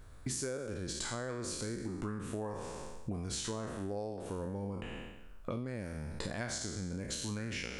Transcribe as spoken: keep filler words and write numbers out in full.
He said that his tireless faith would bring forth, when the strife lulled for a moment, a man to ask of him an explanation.